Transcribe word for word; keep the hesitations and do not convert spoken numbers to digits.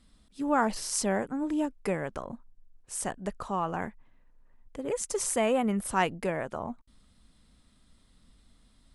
"You are certainly a girdle," said the caller. "That is to say, an inside girdle."